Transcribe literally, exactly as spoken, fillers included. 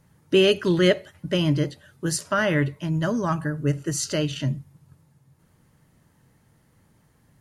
Big Lip Bandit was fired and no longer with the station.